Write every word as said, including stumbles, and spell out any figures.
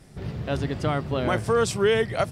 as a guitar player? My first rig, I